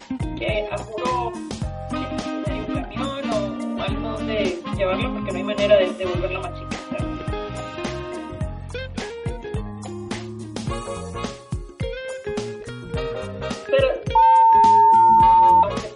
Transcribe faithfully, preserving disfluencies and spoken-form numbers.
que apuro en un camión o, o algo donde llevarlo porque no hay manera de, de volverla más chiquita. Pero